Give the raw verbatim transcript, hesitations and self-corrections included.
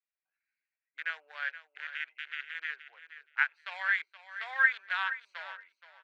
You know what? It, it, it, it is what it is. I'm sorry, sorry, not sorry.